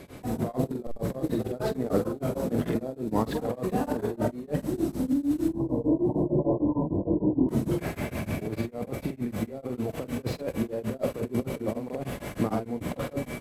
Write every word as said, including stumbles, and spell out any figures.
بعض الآراء الجاسمة علوها من خلال المعسكرات التدريبية وزيارته للديار المقدسة لأداء فريضة العمرة مع المنتخب